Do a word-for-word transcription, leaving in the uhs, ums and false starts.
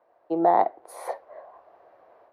met